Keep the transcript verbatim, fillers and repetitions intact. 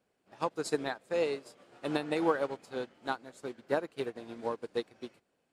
helped us in that phase, and then they were able to not necessarily be dedicated anymore, but they could be